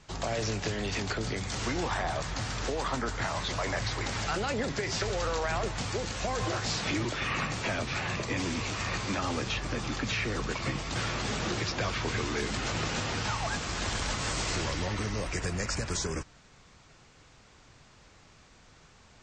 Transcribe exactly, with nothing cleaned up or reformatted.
Why isn't there anything cooking? We will have four hundred pounds by next week. I'm not your bitch to order around. We're partners. If you have any knowledge that you could share with me, it's doubtful he'll live. For a longer look at the next episode of